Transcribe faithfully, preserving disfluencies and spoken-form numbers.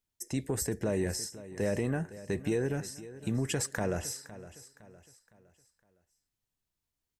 tipos de playas, de arena, de piedras y muchas calas.